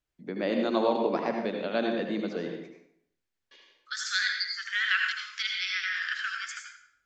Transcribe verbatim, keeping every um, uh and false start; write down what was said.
بما ان انا برضه بحب الاغاني القديمه زيك.